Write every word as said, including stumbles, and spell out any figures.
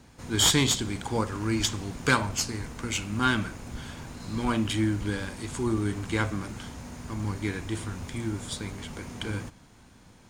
there seems to be quite a reasonable balance there at the present moment. Mind you, uh, if we were in government, I might get a different view of things, but uh,